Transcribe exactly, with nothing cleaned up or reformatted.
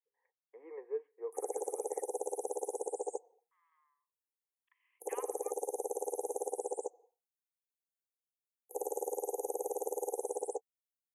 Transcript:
İyi midir yoksa kötü müdür?